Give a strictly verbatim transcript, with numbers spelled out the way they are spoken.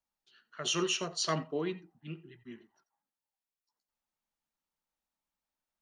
has also at some point been rebuilt.